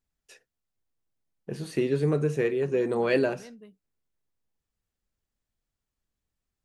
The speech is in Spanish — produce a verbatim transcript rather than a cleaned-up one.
Eso sí, yo soy más de series, de novelas. Exactamente.